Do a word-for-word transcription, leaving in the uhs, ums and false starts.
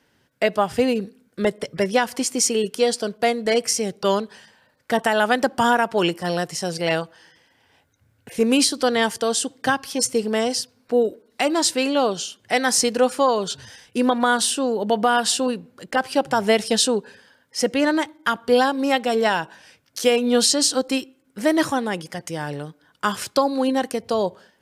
επαφή με παιδιά αυτής της ηλικίας των πέντε έξι ετών, καταλαβαίνετε πάρα πολύ καλά τι σας λέω. Θυμήσου τον εαυτό σου κάποιες στιγμές που ένας φίλος, ένας σύντροφος, η μαμά σου, ο μπαμπάς σου, κάποιο από τα αδέρφια σου, σε πήρανε απλά μία αγκαλιά και ένιωσες ότι δεν έχω ανάγκη κάτι άλλο. Αυτό μου είναι αρκετό.